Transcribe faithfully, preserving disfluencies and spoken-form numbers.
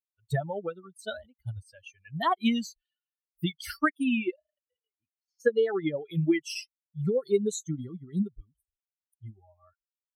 a demo, whether it's uh, any kind of session. And that is the tricky scenario in which you're in the studio, you're in the booth, you are